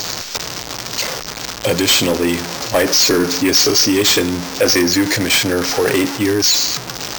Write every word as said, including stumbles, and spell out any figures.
Additionally, White served the association as a zoo commissioner for eight years.